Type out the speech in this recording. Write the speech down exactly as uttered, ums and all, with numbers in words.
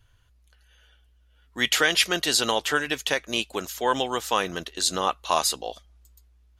Retrenchment is an alternative technique when formal refinement is not possible.